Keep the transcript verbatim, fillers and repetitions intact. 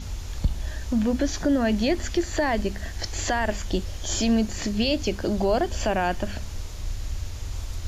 Выпускной детский садик в Царский, семицветик, город Саратов.